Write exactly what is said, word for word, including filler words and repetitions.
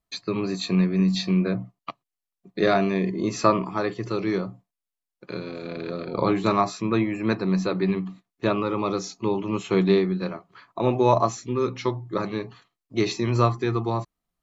Açtığımız için evin içinde. Yani insan hareket arıyor. Ee, o yüzden aslında yüzme de mesela benim planlarım arasında olduğunu söyleyebilirim. Ama bu aslında çok hani geçtiğimiz hafta ya da bu hafta